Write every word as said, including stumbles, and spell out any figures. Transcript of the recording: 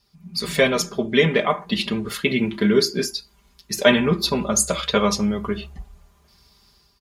Sofern das Problem der Abdichtung befriedigend gelöst ist, ist eine Nutzung als Dachterrasse möglich.